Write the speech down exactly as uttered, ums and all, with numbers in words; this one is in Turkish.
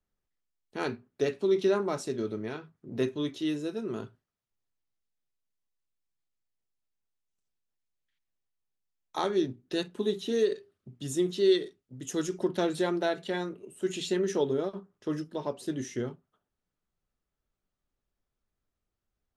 Ha, Deadpool ikiden bahsediyordum ya. Deadpool ikiyi izledin mi? Abi Deadpool iki bizimki bir çocuk kurtaracağım derken suç işlemiş oluyor. Çocukla hapse düşüyor.